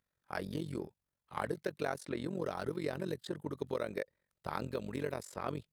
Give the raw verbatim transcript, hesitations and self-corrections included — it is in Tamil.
அய்யய்யோ! அடுத்த கிளாஸ்லயும் ஒரு அறுவையான லெக்ச்சர் குடுக்கப் போறாங்க, தாங்க முடியலடா சாமி!